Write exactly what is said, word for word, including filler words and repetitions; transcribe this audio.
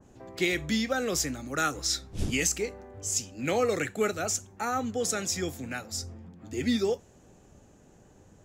¡Que vivan los enamorados! Y es que, si no lo recuerdas, ambos han sido funados, debido